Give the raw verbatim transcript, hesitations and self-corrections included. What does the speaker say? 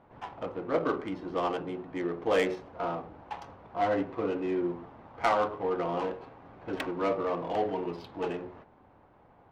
of the rubber pieces on it need to be replaced. Um, I already put a new power cord on it because the rubber on the old one was splitting.